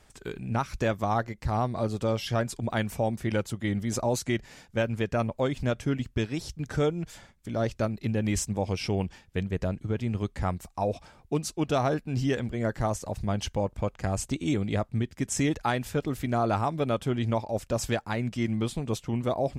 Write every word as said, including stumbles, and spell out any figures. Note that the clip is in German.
nach der Waage kam. Also da scheint es um einen Formfehler zu gehen. Wie es ausgeht, werden wir dann euch natürlich berichten können. Vielleicht dann in der nächsten Woche schon, wenn wir dann über den Rückkampf auch uns unterhalten hier im Ringercast auf meinsportpodcast punkt de. Und ihr habt mitgezählt, ein Viertelfinale haben wir natürlich noch, auf das wir eingehen müssen. Und das tun wir auch